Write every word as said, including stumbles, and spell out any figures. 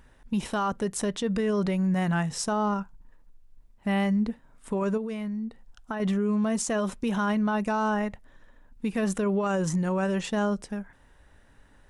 Methought that such a building then I saw, and, for the wind, I drew myself behind my guide, because there was no other shelter.